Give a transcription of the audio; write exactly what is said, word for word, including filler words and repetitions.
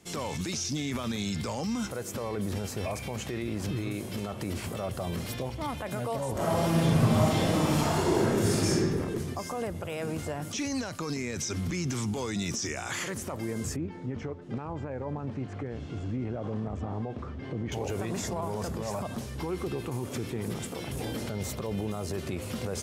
To vysnívaný dom? Predstavovali by sme si aspoň štyri izby, na tých rátam sto. No, tak okolo sto. Okolie Prievidze. Či nakoniec byt v Bojniciach. Predstavujem si niečo naozaj romantické s výhľadom na zámok. To by šlo. Môže byť, to by šlo. Koľko do toho chcete investovať? Ten strop u nás je tých dvesto.